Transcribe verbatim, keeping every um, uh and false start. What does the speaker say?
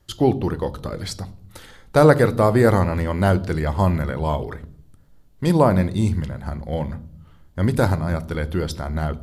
Kulttuurikoktailista. Tällä kertaa vieraanani on näyttelijä Hannele Lauri. Millainen ihminen hän on ja mitä hän ajattelee työstään näyttelijänä?